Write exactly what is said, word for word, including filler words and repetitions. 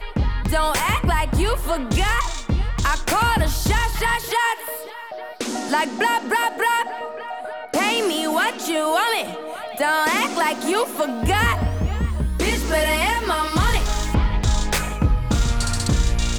Don't act like you forgot. I call a shot, shot, shots. Like blah, blah, blah. Pay me what you want me. Don't act like you forgot. Bitch, better have my money.